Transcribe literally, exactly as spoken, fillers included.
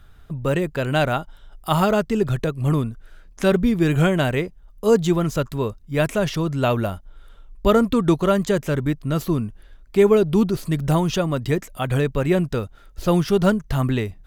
बरे करणारा आहारातील घटक म्हणून चरबी विरघळणारे अ जीवनसत्व याचा शोध लावला, परंतु डुकरांच्या चरबीत नसून केवळ दूध स्निग्धांशामध्येच आढळेपर्यंत संशोधन थांबले.